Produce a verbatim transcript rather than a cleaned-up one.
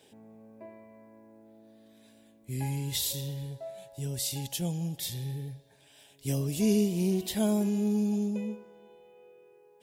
于是游戏终止，又一场